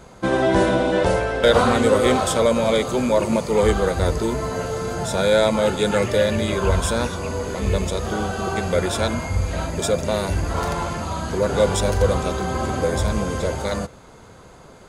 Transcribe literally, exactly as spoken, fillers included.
Bismillahirrahmanirrahim. Assalamualaikum warahmatullahi wabarakatuh. Saya Mayor Jenderal T N I Irwansyah, Pangdam satu Bukit Barisan, beserta keluarga besar Kodam satu Bukit Barisan mengucapkan